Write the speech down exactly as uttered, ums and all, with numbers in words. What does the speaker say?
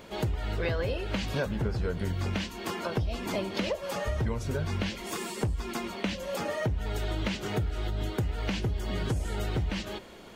Really? Yeah, because you're beautiful. Okay, thank you. You want to see that? Yes.